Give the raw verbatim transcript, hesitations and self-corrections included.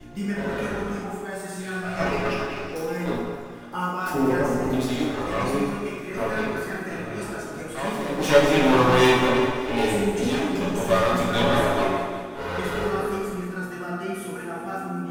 Dime por qué motivo fue asesinado o él. Ah, vale, ya sé. Que creo que sean terroristas. C'è un numero di